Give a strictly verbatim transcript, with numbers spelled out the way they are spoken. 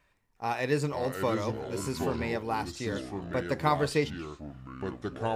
Uh, it is an old uh, photo. Is an this old is for May of last this year. But the conversation. Year. But the conversation.